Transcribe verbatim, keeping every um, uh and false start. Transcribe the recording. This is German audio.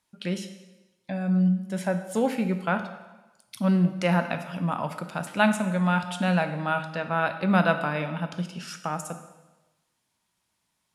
Wirklich. Ähm, das hat so viel gebracht. Und der hat einfach immer aufgepasst. Langsam gemacht, schneller gemacht. Der war immer dabei und hat richtig Spaß dabei.